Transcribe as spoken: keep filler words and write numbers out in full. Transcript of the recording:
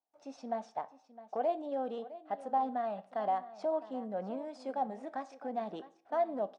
致しました。これにより発売前から商品の入手が難しくなり、ファンの期